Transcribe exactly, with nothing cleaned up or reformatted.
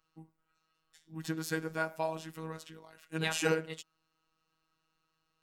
we tend to say that that follows you for the rest of your life. And yep, it should. It